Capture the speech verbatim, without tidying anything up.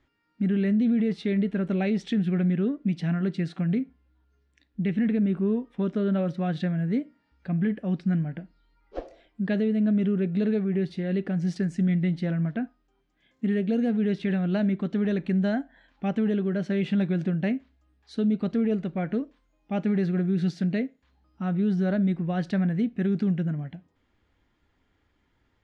మీరు lengthy videos చేయండి, తర్వాత లైవ్ స్ట్రీమ్స్ కూడా మీరు మీ ఛానల్లో చేసుకోండి. డెఫినెట్గా మీకు four thousand hours watch time అనేది కంప్లీట్ అవుతుందన్నమాట. ఇంకా అదేవిధంగా మీరు రెగ్యులర్గా వీడియోస్ చేయాలి, కన్సిస్టెన్సీ మెయింటైన్ చేయాలన్నమాట. మీరు రెగ్యులర్గా వీడియోస్ చేయడం వల్ల మీ కొత్త వీడియోల కింద పాత వీడియోలు కూడా సజెషన్లోకి వెళ్తుంటాయి. సో మీ కొత్త వీడియోలతో పాటు పాత వీడియోస్ కూడా వ్యూస్ వస్తుంటాయి. ఆ వ్యూస్ ద్వారా మీకు వాచ్ టైం అనేది పెరుగుతూ ఉంటుందన్నమాట.